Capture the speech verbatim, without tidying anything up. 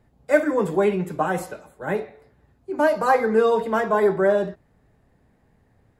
Everyone's waiting to buy stuff, right? You might buy your milk, you might buy your bread.